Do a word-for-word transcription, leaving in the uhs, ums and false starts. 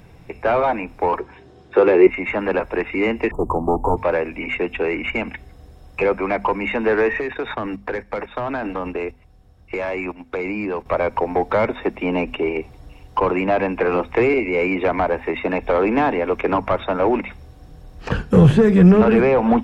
estaban y por sola decisión de la Presidenta se convocó para el dieciocho de diciembre. Creo que una comisión de receso son tres personas en donde si hay un pedido para convocar se tiene que coordinar entre los tres y de ahí llamar a sesión extraordinaria, lo que no pasó en la última. O sea que no, no le veo mucho